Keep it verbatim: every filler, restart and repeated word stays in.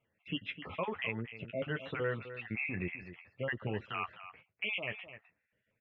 teach coding to underserved communities. Very cool stuff. And